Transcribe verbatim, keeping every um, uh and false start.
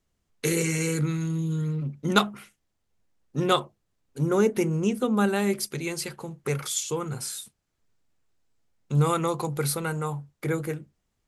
Eh, mm, no, no, no he tenido malas experiencias con personas. No, no, con personas no. Creo que...